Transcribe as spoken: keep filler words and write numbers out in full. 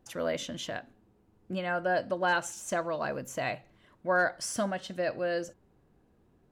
relationship. You know, the, the last several, I would say, where so much of it was